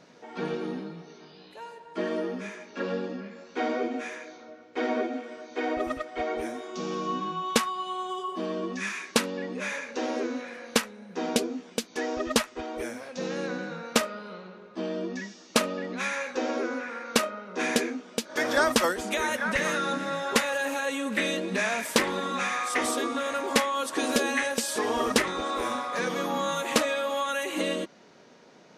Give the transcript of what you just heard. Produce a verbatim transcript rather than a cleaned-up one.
First. Goddamn, where the hell you get that from? Switching on them hoes cause that ass so dumb. Everyone here wanna hit.